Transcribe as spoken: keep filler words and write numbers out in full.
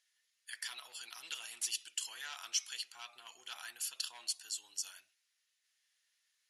Er kann auch in anderer Hinsicht Betreuer, Ansprechpartner oder eine Vertrauensperson sein.